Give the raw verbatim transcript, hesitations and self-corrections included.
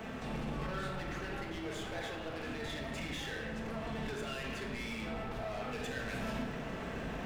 personally printing you a special limited edition t-shirt designed to be uh, determined.